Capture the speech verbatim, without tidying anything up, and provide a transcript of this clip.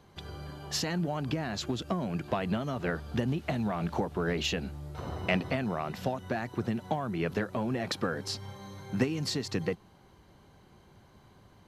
San Juan Gas was owned by none other than the Enron Corporation. And Enron fought back with an army of their own experts. They insisted that